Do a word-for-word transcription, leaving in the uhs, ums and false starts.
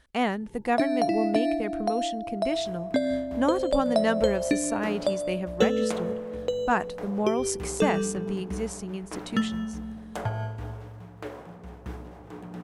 and the government will make their promotion conditional, not upon the number of societies they have registered, but the moral success of the existing institutions.